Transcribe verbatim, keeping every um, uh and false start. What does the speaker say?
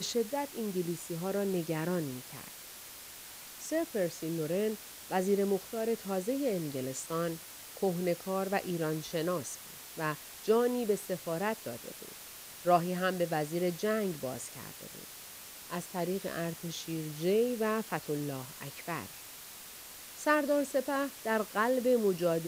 شدت انگلیسی‌ها را نگران می‌کرد. سر پرسی لورن، وزیر مختار تازه انگلستان، کهنه‌کار و ایرانشناس بود و جانی به سفارت داده بود. راهی هم به وزیر جنگ باز کرده بود. از طریق اردشیر جی و فتح‌الله اکبر. سردار سپه در قلب مجادله